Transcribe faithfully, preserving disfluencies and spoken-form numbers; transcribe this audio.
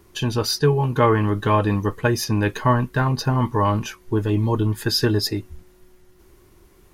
Discussions are still ongoing regarding replacing the current downtown branch with a modern facility.